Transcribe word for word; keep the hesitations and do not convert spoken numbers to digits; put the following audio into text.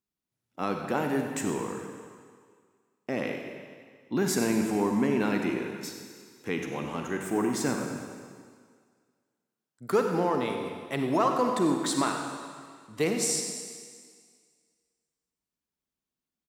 A guided tour. A. Listening for main ideas. Page one hundred forty-seven. Good morning and welcome to X M A. This